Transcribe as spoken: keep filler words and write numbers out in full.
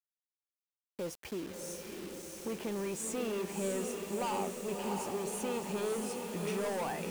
His peace. We can receive His love. We can receive His joy.